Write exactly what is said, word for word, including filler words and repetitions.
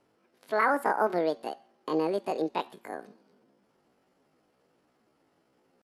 Flowers are overrated and a little impractical.